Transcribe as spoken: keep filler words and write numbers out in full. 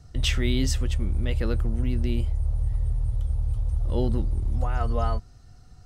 and trees, which make it look really old, wild, wild.